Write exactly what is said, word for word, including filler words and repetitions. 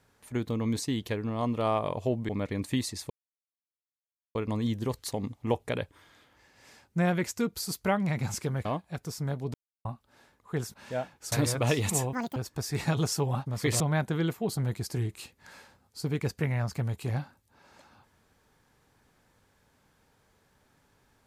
Förutom då musik, är det några andra hobby med rent fysiskt? Var det någon idrott som lockade? När jag växte upp så sprang jag ganska mycket, ja. Eftersom jag bodde skils ja. Strömsberget och speciell så. Men så om jag inte ville få så mycket stryk så fick jag springa ganska mycket.